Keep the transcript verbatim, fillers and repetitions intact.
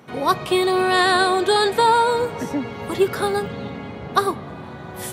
Walking around on those, what do you call them? Oh,